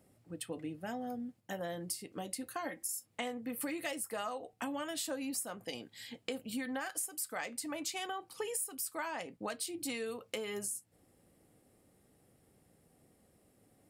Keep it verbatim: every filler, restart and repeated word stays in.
which will be vellum, and then two, my two cards. And before you guys go, I want to show you something. If you're not subscribed to my channel, please subscribe. What you do is